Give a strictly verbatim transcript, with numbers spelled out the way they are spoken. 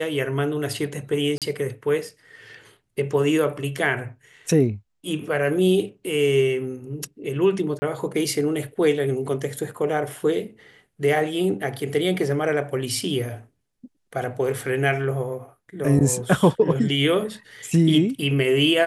y armando una cierta experiencia que después he podido aplicar. Sí, Y para mí, eh, el último trabajo que hice en una escuela, en un contexto escolar, fue de alguien a quien tenían que llamar a la policía para poder frenar los, en s- los, los líos y, sí, y medía